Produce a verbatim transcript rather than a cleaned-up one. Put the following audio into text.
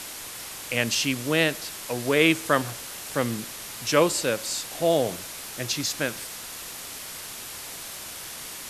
And she went away from, from Joseph's home, and she spent